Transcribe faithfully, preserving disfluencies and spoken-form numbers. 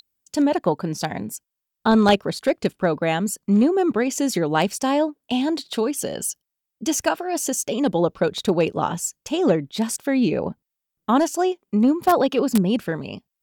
to medical concerns. Unlike restrictive programs, Noom embraces your lifestyle and choices. Discover a sustainable approach to weight loss, tailored just for you. Honestly, Noom felt like it was made for me.